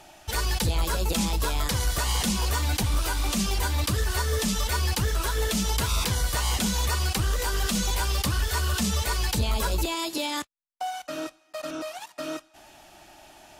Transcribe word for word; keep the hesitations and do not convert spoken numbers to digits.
Yeah, yeah, yeah, yeah. Yeah, yeah, yeah, yeah.